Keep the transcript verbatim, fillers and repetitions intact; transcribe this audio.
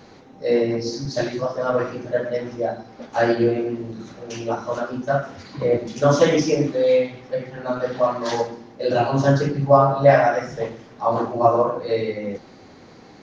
Eh, salimos a hacer una referencia a ello en, en la zona mixta. Eh, no sé qué siente Fernández cuando el Ramón Sánchez Pizjuán le agradece a un jugador eh,